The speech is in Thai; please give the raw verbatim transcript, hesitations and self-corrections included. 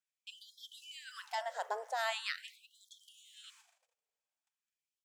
เหมือนกันนะคะตั้งใจอยากให้